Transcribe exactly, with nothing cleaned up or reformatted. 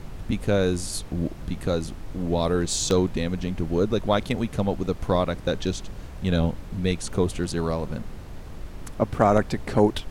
because because water is so damaging to wood? Like, why can't we come up with a product that just, you know, makes coasters irrelevant? A product to coat